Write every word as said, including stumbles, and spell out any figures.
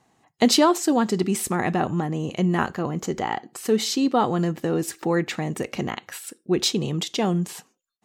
And she also wanted to be smart about money and not go into debt, so she bought one of those Ford Transit Connects, which she named Jones.